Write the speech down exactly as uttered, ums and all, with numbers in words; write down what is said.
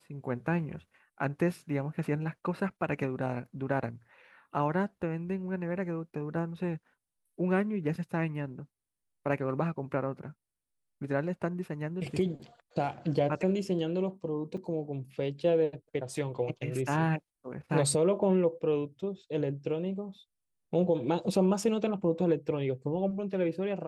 cincuenta años. Antes, digamos que hacían las cosas para que duraran, duraran. Ahora te venden una nevera que du- te dura, no sé, un año y ya se está dañando para que vuelvas a comprar otra. Literal, le están diseñando el Es que sistema. ta- ya para- están diseñando los productos como con fecha de expiración, como quien dice. Exacto, No exacto. solo con los productos electrónicos, como con más, o sea, más se nota en los productos electrónicos, que uno compra un televisor y